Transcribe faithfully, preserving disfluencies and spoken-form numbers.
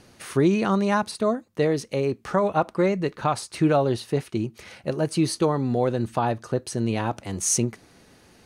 free on the App Store. There's a Pro upgrade that costs two dollars and fifty cents. It lets you store more than five clips in the app and sync